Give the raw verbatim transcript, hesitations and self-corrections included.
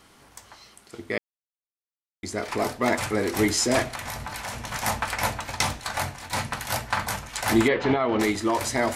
So again, use that plug back, let it reset. And you get to know on these locks how